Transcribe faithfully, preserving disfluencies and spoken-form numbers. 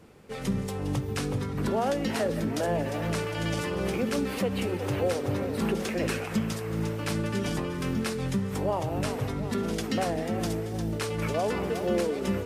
Why has man given such importance to pleasure? Why man throughout the world